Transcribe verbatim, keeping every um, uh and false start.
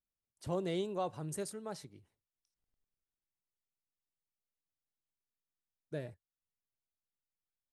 전 애인과 밤새 술 마시기. 네.